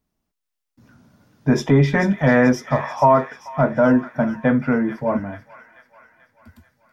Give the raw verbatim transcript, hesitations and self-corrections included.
The station airs a hot adult contemporary format.